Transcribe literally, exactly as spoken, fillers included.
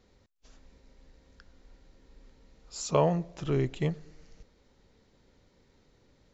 саундтреки